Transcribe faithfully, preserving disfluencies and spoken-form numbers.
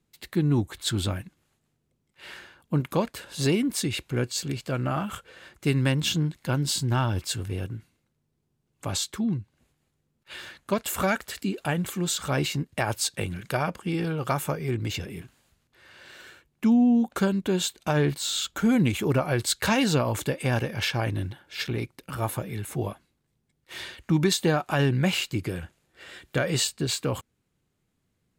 genug zu sein. Und Gott sehnt sich plötzlich danach, den Menschen ganz nahe zu werden. Was tun? Gott fragt die einflussreichen Erzengel Gabriel, Raphael, Michael. Du könntest als König oder als Kaiser auf der Erde erscheinen, schlägt Raphael vor. Du bist der Allmächtige, da ist es doch